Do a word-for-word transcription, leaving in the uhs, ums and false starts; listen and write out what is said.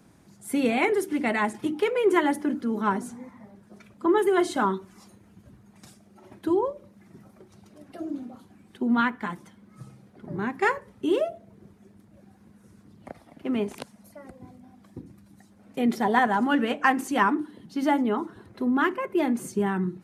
Sí, eh? Ens ho explicaràs. I què mengen les tortugues? Com es diu això? Tu? Tomàquet. Tomàquet i? Què més? Ensalada, molt bé. Enciam. Sí senyor. Tomàquet i enciam.